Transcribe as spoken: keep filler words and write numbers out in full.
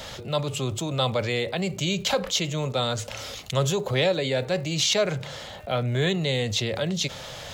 number two two number ani di kyap chejung da ngajo khoya la ya da di shar mön ne je ani